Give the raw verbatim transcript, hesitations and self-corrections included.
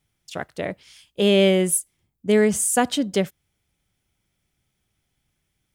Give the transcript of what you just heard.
instructor is there is such a difference